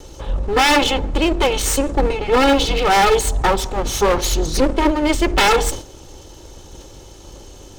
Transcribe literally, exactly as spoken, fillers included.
mais de trinta e cinco milhões de reais aos consórcios intermunicipais